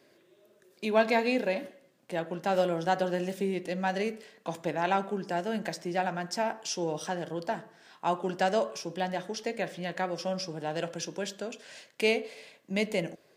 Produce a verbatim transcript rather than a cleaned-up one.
Igual que Aguirre, que ha ocultado los datos del déficit en Madrid, Cospedal ha ocultado en Castilla-La Mancha su hoja de ruta, ha ocultado su plan de ajuste, que al fin y al cabo son sus verdaderos presupuestos, que meten